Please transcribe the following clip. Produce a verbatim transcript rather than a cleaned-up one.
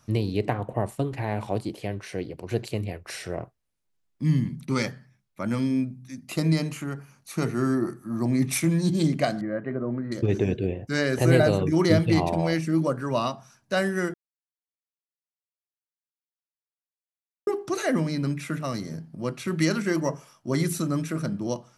那一大块儿分开好几天吃，也不是天天吃。嗯，对，反正呃天天吃确实容易吃腻，感觉这个东西。对对对，对，它那虽然个比榴莲被称为较，水果之王，但是不太容易能吃上瘾。我吃别的水果，我一次能吃很多，